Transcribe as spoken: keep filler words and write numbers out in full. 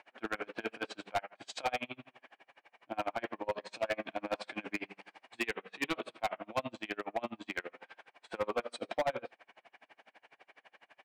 derivative. This is back to sine, uh, hyperbolic sine, and that's going to be zero. So you notice the pattern, one, zero, one, zero. So let's apply this